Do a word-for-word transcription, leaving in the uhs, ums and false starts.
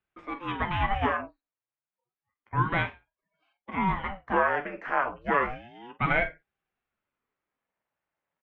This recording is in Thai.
ซื้อพี่มาแน่หรือยังรู้ไหมเรื่องมันกลายเป็นข่าวใหญ่ไปแล้ว